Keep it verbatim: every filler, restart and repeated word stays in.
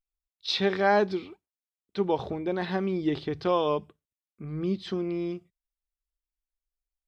چقدر تو با خوندن همین یک کتاب میتونی